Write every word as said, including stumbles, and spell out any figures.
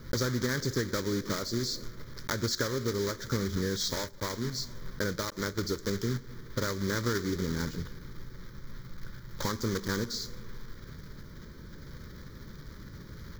As I began to take double E classes, I discovered that electrical engineers solve problems and adopt methods of thinking that I would never have even imagined. Quantum mechanics,